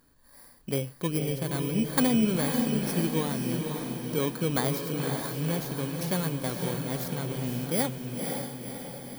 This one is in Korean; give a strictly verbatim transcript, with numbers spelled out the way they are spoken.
네, 복 있는 사람은 하나님의 말씀을 즐거워하며 또 그 말씀을 밤낮으로 묵상한다고 말씀하고 있는데요.